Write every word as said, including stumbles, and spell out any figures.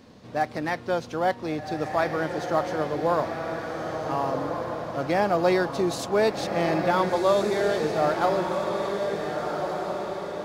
that connect us directly to the fiber infrastructure of the world. Um, again, a layer two switch, and down below here is our L